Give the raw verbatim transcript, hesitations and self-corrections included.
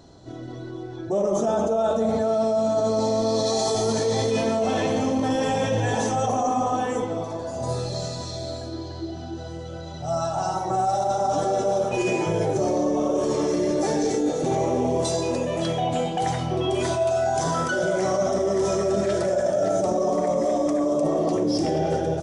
Baruch atah Adonai Eloheinu melech haolam ha'amad